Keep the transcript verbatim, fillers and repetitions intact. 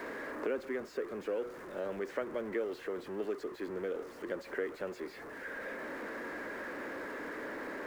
The Reds began to take control, and with Frank Van Gils showing some lovely touches in the middle, began to create chances.